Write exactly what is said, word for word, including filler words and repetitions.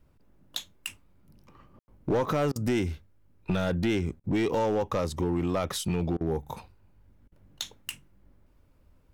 Workers' day na day wey all workers go relax no go work.